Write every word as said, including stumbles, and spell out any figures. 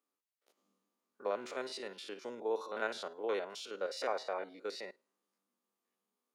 栾川县是中国河南省洛阳市的下辖一个县。